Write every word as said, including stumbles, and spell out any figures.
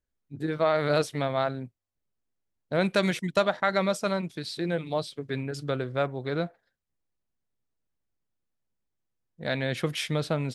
دي فايف اسمع يا معلم. لو انت مش متابع حاجة مثلا في الصين المصري بالنسبة للفاب وكده، يعني شفتش مثلا